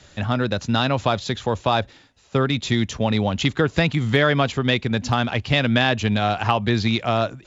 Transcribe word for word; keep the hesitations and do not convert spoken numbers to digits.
nine hundred, that's nine oh five, six four five, three two two one. Chief Gert, thank you very much for making the time. I can't imagine uh, how busy uh,